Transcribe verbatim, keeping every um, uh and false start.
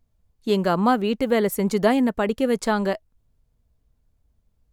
எங்க அம்மா வீட்டு வேல செஞ்சு தான் என்ன படிக்க வச்சாங்க.